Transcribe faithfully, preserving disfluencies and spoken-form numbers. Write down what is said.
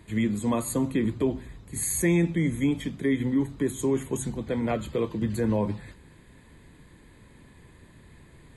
vidas, uma ação que evitou que cento e vinte e três mil pessoas fossem contaminadas pela covid dezenove.